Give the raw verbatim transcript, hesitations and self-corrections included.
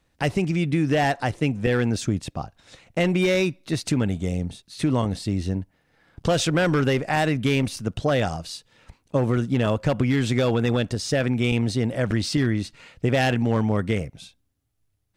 I think if you do that, I think they're in the sweet spot. N B A, just too many games. It's too long a season. Plus, remember, they've added games to the playoffs. Over, you know, a couple years ago when they went to seven games in every series, they've added more and more games.